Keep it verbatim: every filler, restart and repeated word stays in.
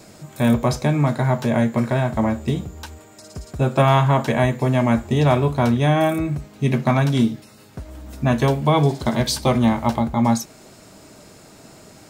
Kalian lepaskan, maka H P iPhone kalian akan mati. Setelah H P iPhone-nya mati, lalu kalian hidupkan lagi. Nah, coba buka App Store-nya, apakah masih